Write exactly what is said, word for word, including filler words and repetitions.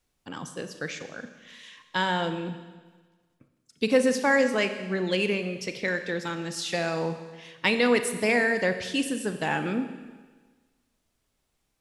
else's for sure. Um, because as far as like relating to characters on this show, I know it's there, there are pieces of them